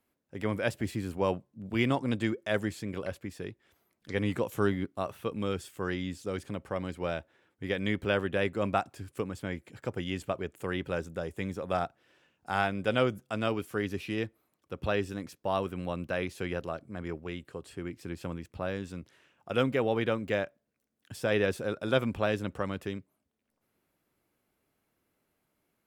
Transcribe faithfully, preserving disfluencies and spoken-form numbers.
again, with S P Cs as well, we're not going to do every single S P C. Again, you got through uh, Futmas, Freeze, those kind of promos where we get a new player every day. Going back to Futmas maybe a couple of years back, we had three players a day, things like that. And I know I know with Freeze this year, the players didn't expire within one day, so you had like maybe a week or two weeks to do some of these players. And I don't get why we don't get, say there's eleven players in a promo team.